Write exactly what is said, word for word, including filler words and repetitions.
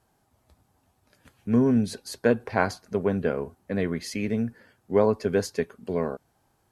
Moons sped past the window in a receding, relativistic blur.